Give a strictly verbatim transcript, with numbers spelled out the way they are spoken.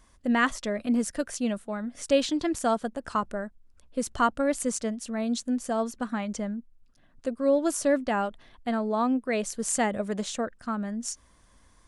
The master, in his cook's uniform, stationed himself at the copper. His pauper assistants ranged themselves behind him. The gruel was served out, and a long grace was said over the short commons.